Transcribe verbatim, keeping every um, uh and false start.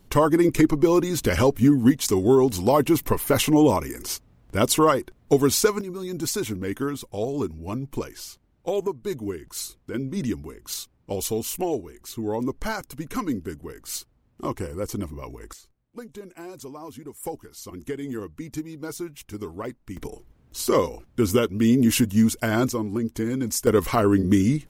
targeting capabilities to help you reach the world's largest professional audience. That's right. Over seventy million decision makers all in one place. All the big wigs, then medium wigs. Also small wigs who are on the path to becoming big wigs. Okay, that's enough about wigs. LinkedIn Ads allows you to focus on getting your B two B message to the right people. So, does that mean you should use ads on LinkedIn instead of hiring me